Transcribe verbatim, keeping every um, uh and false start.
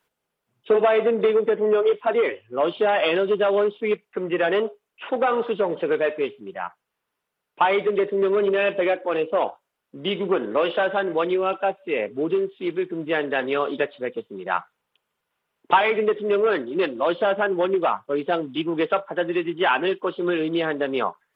조 바이든 미국 대통령이 팔 일 러시아 에너지 자원 수입 금지라는 초강수 정책을 발표했습니다. 바이든 대통령은 이날 백악관에서 미국은 러시아산 원유와 가스의 모든 수입을 금지한다며 이같이 밝혔습니다. 바이든 대통령은 이는 러시아산 원유가 더 이상 미국에서 받아들여지지 않을 것임을 의미한다며